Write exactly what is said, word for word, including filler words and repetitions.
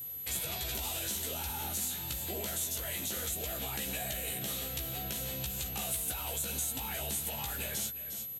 The polished glass, where strangers wear my name. A thousand smiles varnish